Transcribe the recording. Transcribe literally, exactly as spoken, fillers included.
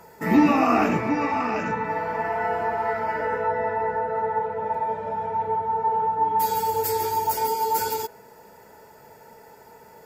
Blood! Blood!